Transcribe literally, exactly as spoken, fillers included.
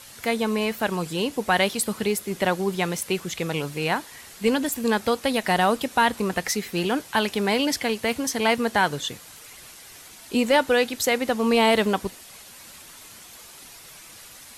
για μια εφαρμογή που παρέχει στο χρήστη τραγούδια με στίχους και μελωδία, δίνοντας τη δυνατότητα για καραόκε πάρτι μεταξύ φίλων, αλλά και με Έλληνες καλλιτέχνες σε live μετάδοση. Η ιδέα προέκυψε έπειτα από μια έρευνα που